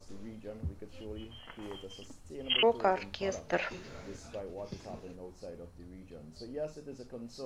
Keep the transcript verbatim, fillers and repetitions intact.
the region, we could surely create a sustainable tourism product despite what is happening outside of the region. So yes, it is a concern.